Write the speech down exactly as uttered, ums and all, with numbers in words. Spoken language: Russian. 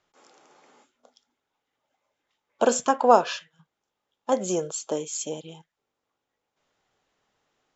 простоквашино одиннадцатая серия